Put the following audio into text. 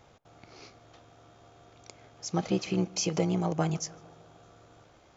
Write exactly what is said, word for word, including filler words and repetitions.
смотреть фильм псевдоним албанец